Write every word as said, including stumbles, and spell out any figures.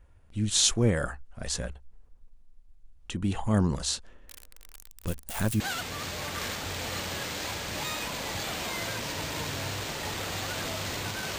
"You swear," I said, "to be harmless, but have you..."